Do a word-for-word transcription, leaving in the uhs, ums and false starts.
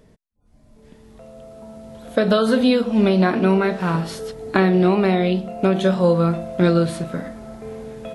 For those of you who may not know my past, I am no Mary, no Jehovah, nor Lucifer.